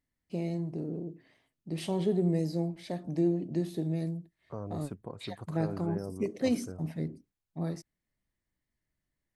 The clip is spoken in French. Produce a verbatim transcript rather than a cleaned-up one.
de, de changer de maison chaque deux, deux semaines, Ah non, euh, c'est pas, c'est chaque pas très vacances. agréable C'est à triste, faire. en fait. Ouais,